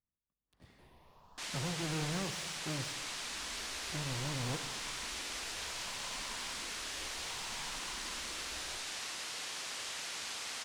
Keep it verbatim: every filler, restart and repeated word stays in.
I think everything else is kind of one of it.